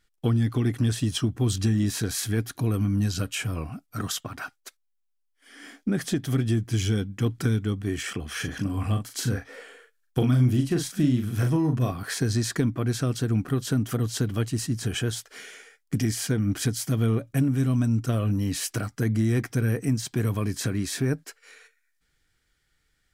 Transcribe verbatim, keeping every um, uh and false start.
O několik měsíců později se svět kolem mě začal rozpadat. Nechci tvrdit, že do té doby šlo všechno hladce. Po mém vítězství ve volbách se ziskem padesát sedm procent v roce dva tisíce šest, kdy jsem představil environmentální strategie, které inspirovaly celý svět,